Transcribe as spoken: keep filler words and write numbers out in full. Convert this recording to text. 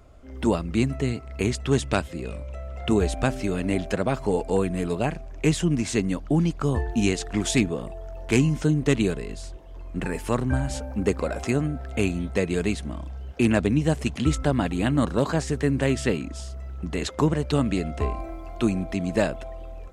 Tu ambiente es tu espacio. Tu espacio en el trabajo o en el hogar es un diseño único y exclusivo. Keinzo Interiores. Reformas, decoración e interiorismo. En Avenida Ciclista Mariano Rojas setenta y seis. Descubre tu ambiente, tu intimidad.